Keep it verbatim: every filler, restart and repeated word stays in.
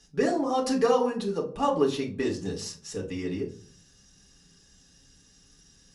"Bill ought to go into the publishing business," said the Idiot.